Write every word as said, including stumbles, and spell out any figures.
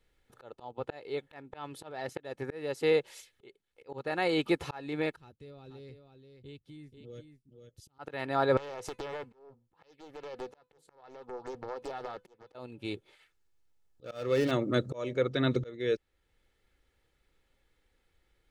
करता हूँ। पता है एक टाइम पे हम सब ऐसे रहते थे जैसे ए- होता है ना, एक ही थाली में खाते वाले, एक ही एक वही, ही साथ रहने वाले भाई, ऐसे थे अगर दो भाई की तरह रहते थे। अब तो सब अलग हो गए, बहुत याद आती है पता है उनकी। यार वही ना, मैं कॉल करते ना तो कभी कभी